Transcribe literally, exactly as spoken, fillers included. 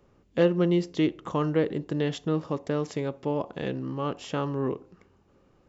Ernani Street Conrad International Hotel Singapore and Martlesham Road